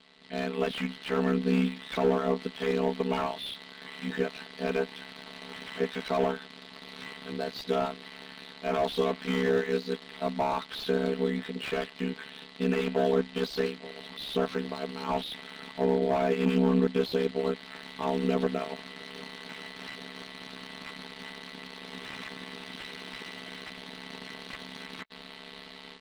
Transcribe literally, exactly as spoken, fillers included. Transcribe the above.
and lets you determine the color of the tail of the mouse. You hit edit, pick a color, and that's done. And also up here is a, a box uh, where you can check to enable or disable surfing by mouse. Or why anyone would disable it, I'll never know.